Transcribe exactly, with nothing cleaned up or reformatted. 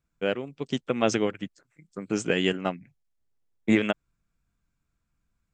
Quedar un poquito más gordito. Entonces de ahí el nombre. Y una